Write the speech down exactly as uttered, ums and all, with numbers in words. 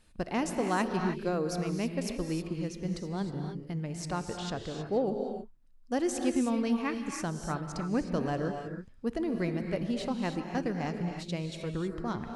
But as the lackey who goes may make us believe he has been to London, and may stop at Châtellerault, let us give him only half the sum promised him with the letter, with an agreement that he shall have the other half in exchange for the reply.